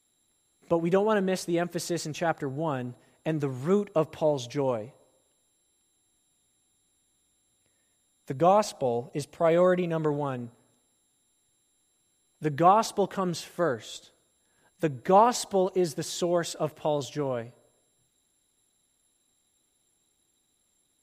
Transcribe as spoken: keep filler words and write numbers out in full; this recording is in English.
But we don't want to miss the emphasis in chapter one and the root of Paul's joy. The gospel is priority number one. The gospel comes first. The gospel is the source of Paul's joy.